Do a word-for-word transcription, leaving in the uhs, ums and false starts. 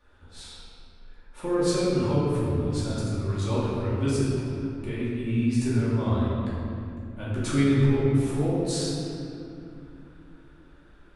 For a certain hopefulness as to the result of her visit gave ease to her mind, and between important thoughts